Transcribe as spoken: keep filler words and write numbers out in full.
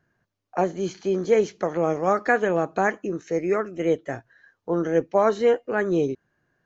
Es distingeix per la roca de la part inferior dreta, on reposa l'anyell.